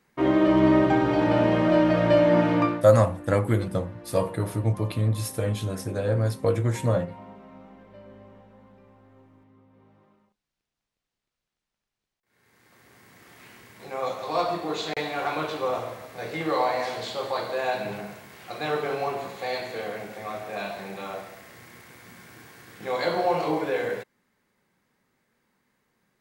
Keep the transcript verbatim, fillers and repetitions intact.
Tá, não, tranquilo então. Só porque eu fico um pouquinho distante nessa ideia, mas pode continuar aí. You know, a lot of people are saying, you know, how much of a, a hero I am and stuff like that, and I've never been one for fanfare or anything like that, and, uh, you know, everyone over there